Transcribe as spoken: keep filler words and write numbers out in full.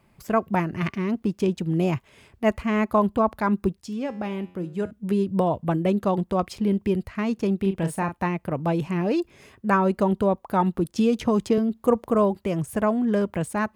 ស្រុកបានអះអាងពីជ័យជំនះដែលថាកងទ័ពកម្ពុជាបានប្រយុទ្ធវាយបកបណ្ដេញកងទ័ពឈ្លានពានថៃចេញពីប្រាសាទតាក្របីហើយដោយកងទ័ពកម្ពុជាឈរជើងគ្រប់គ្រងទាំងស្រុងលើប្រាសាទ